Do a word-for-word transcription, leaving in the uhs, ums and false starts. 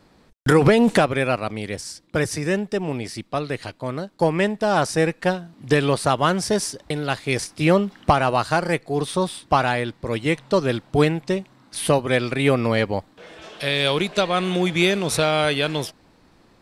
Rubén Cabrera Ramírez, presidente municipal de Jacona, comenta acerca de los avances en la gestión para bajar recursos para el proyecto del puente sobre el Río Nuevo. Eh, ahorita van muy bien, o sea, ya nos